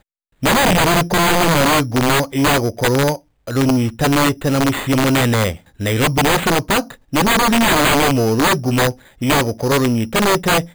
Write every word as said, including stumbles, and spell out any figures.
Mwana gumo iya gukoro runyitanite na muciĩ munene. Nairobi National Park nĩ rũrĩrĩ rwa mũrũ gumo iya gukoro runyitanite